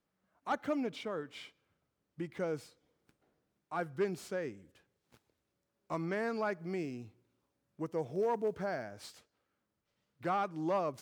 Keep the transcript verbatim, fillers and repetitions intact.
I come to church because I've been saved. A man like me with a horrible past, God loved